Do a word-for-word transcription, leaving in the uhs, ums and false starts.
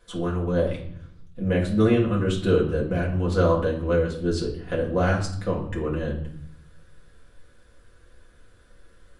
went away, and Maximilian understood that Mademoiselle Danglars' visit had at last come to an end.